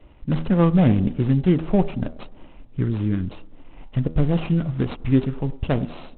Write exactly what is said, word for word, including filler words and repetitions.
Mister Romaine is indeed fortunate, he resumed, in the possession of this beautiful place.